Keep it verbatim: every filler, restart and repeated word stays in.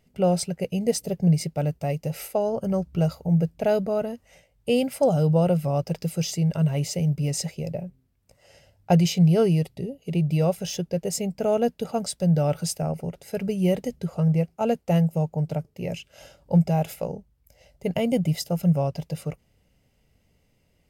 plaaslike en distrikmunisipaliteite faal in hul plig om betroubare en volhoubare water te voorsien aan huise en besighede. Addisioneel hiertoe het die D A versoek dat 'n sentrale toegangspunt daar gestel word vir beheerde toegang deur alle tankwa-kontrakteurs om te hervul, ten einde diefstal van water te voorkom.